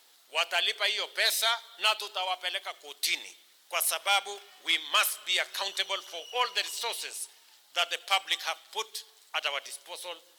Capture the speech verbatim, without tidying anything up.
watalipa hiyo pesa na tutawapeleka kotini, kwa sababu we must be accountable for all the resources that the public have put at our disposal